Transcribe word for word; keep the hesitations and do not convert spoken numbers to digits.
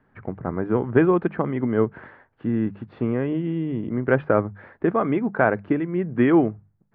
de comprar. Mas eu, vez ou outra, tinha um amigo meu que, que tinha e, e me emprestava. Teve um amigo, cara, que ele me deu